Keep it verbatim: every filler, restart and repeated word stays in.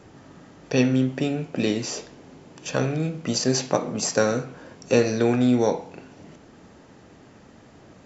Pemimpin Place Changi Business Park Vista and Lornie Walk